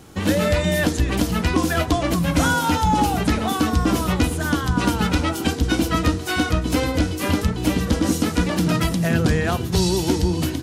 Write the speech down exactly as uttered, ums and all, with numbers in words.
Verde do meu mundo cor-de-rosa. Ela é a flor